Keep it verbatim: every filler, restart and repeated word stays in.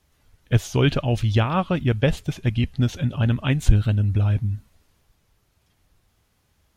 Es sollte auf Jahre ihr bestes Ergebnis in einem Einzelrennen bleiben.